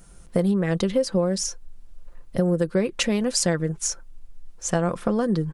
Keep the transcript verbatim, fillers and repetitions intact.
Then he mounted his horse, and with a great train of servants set out for London.